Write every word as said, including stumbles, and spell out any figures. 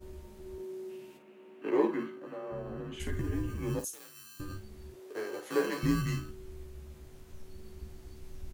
يا راجل انا مش فاكر غير مثلا افلام الليمبي